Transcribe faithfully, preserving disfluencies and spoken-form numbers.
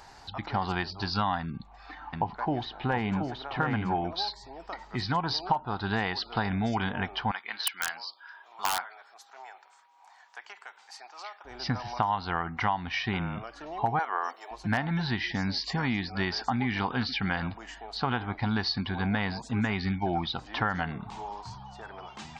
because of its design. Of course, playing Terminvox is not as popular today as playing modern electronic instruments like synthesizer or drum machine. However, many musicians still use this unusual instrument so that we can listen to the amaz amazing voice of Termin.